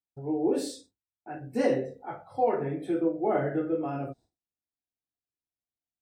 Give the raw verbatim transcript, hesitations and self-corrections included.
rose and did according to the word of the man of God.